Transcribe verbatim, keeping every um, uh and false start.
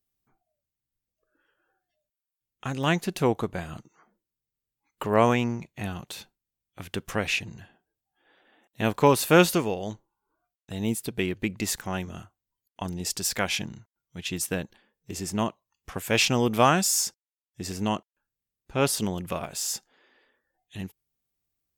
I'd like to talk about growing out of depression. Now, of course, first of all, there needs to be a big disclaimer on this discussion, which is that this is not professional advice, this is not personal advice. And